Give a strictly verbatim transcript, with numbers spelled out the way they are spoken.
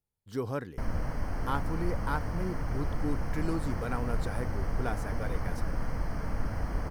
जोहरले आफूले आफ्नै भुतको ट्रिलोजी बनाउन चाहेको खुलासा गरेका छन्।